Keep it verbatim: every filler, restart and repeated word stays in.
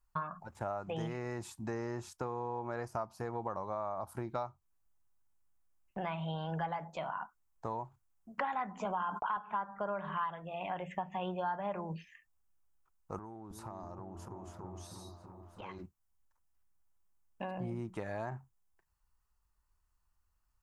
हाँ। अच्छा, नहीं। देश देश तो मेरे हिसाब से वो बड़ा होगा, अफ्रीका। नहीं, गलत जवाब। तो गलत जवाब। आप सात करोड़ हार गए और इसका सही जवाब है रूस। रूस, हाँ, रूस रूस रूस यस। सही। हम्म। ठीक है।